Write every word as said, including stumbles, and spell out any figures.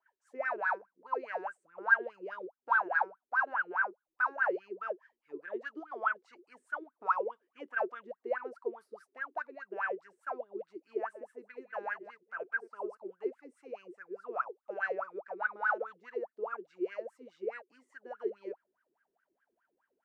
Ceará, Goiás, Maranhão, Pará, Paraná, Paraíba, Rio Grande do Norte e São Paulo e tratam de temas como sustentabilidade, saúde e acessibilidade para pessoas com deficiência visual. Para Elvio Calamaro, diretor de E S G e Cidadania.